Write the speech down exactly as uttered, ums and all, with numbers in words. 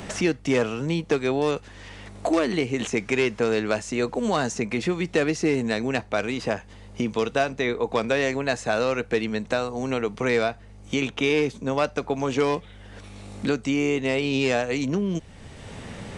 Ha sido tiernito que vos... ¿Cuál es el secreto del vacío? ¿Cómo hacen? Que yo, viste, a veces en algunas parrillas importantes o cuando hay algún asador experimentado, uno lo prueba y el que es novato como yo lo tiene ahí y nunca...